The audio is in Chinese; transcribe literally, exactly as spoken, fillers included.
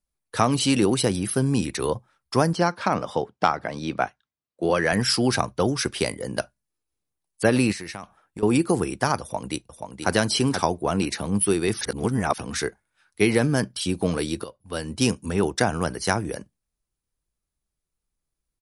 康熙留下一份密折，专家看了后大感意外，果然书上都是骗人的。在历史上有一个伟大的皇帝，皇帝他将清朝管理成最为繁荣的城市，给人们提供了一个稳定没有战乱的家园。